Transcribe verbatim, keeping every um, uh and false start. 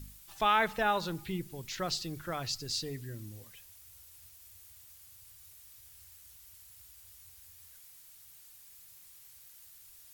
five thousand people trusting Christ as Savior and Lord.